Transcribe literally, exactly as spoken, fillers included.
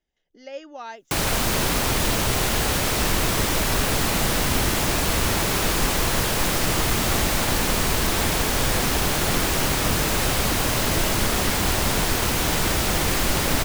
Lay white.